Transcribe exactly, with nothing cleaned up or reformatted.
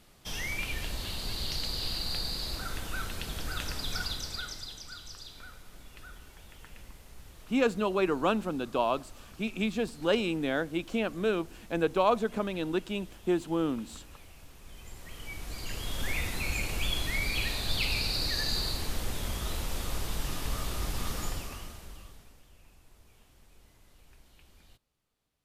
He has no way to run from the dogs. He, he's just laying there. He can't move. And the dogs are coming and licking his wounds.